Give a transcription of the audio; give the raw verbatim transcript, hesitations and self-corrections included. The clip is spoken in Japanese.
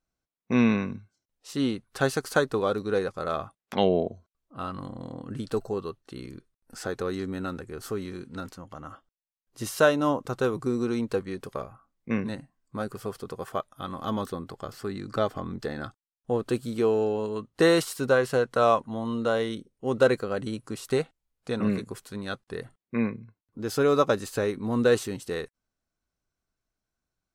うん。し、対策サイトがあるぐらいだから、おあの、リートコードっていうサイトは有名なんだけど、そういう、なんつうのかな。実際の、例えば Google インタビューとか、うん、ね、マイクロソフトとかファ、あの、Amazon とか、そういう ガーファム みたいな、大手企業で出題された問題を誰かがリークして、っていうのが結構普通にあって、うん、で、それをだから実際問題集にして、